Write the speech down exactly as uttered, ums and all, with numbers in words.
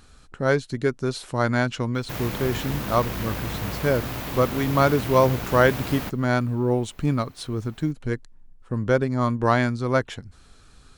tries to get this financial misquotation out of Murchison's head, but we might as well have tried to keep the man who rolls peanuts with a toothpick from betting on Bryan's election.